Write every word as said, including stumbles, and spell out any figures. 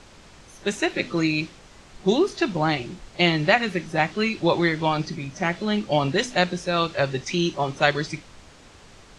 Specifically, who's to blame? And that is exactly what we're going to be tackling on this episode of the Tea on Cybersecurity.